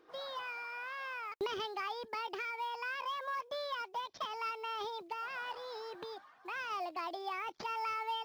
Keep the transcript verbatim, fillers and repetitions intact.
महंगाई बढ़ावेला रे मोदिया, देखेला नहीं गरीबी, बैलगाड़िया चलावे